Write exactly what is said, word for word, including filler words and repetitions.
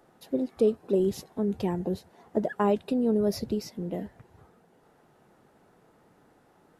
The events will take place on campus at the Aitken University Centre.